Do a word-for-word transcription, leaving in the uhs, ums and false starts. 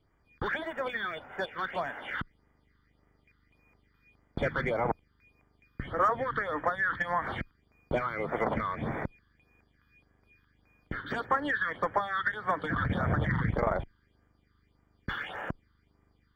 Усилите влево, сейчас вышла. Сейчас пойди, работаю. Работаю по верхнему. Давай, выхожу справа. Сейчас по нижнему, что по горизонту. Давай.